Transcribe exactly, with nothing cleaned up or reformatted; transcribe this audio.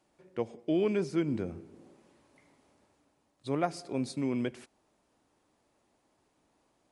doch ohne Sünde. So lasst uns nun mit